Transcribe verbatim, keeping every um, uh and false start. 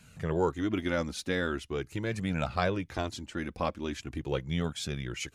going to work. You'll be able to get down the stairs, but can you imagine being in a highly concentrated population of people like New York City or Chicago?